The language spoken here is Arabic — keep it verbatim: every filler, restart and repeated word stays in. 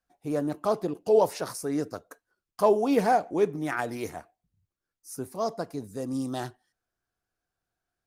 هي نقاط القوة في شخصيتك، قويها وابني عليها. صفاتك الذميمة